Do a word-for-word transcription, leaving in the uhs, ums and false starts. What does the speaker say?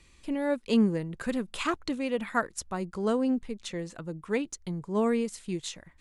Kitchener of England could have captivated hearts by glowing pictures of a great and glorious future.